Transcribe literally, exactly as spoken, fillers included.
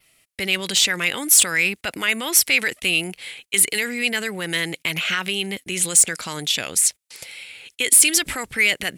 been able to share my own story, but my most favorite thing is interviewing other women and having these listener call-in shows. It seems appropriate that